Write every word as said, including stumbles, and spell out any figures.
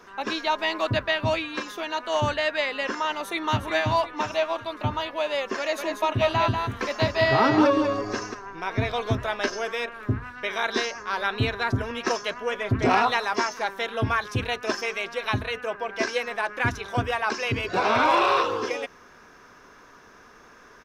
Aquí ya vengo, te pego y suena todo level. Hermano, soy McGregor, McGregor contra Mayweather. Tú eres un parguela que te pego. McGregor contra Mayweather. Pegarle a la mierda es lo único que puedes. Pegarle a la base, hacerlo mal si retrocedes. Llega el retro porque viene de atrás y jode a la plebe.